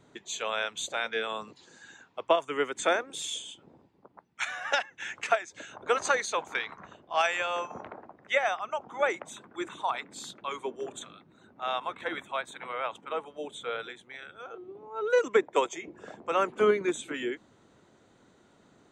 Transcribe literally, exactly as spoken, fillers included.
which I am standing on above the River Thames. Guys, I've got to tell you something. I, um, yeah, I'm not great with heights over water. Uh, I'm okay with heights anywhere else, but over water leaves me a, a little bit dodgy. But I'm doing this for you.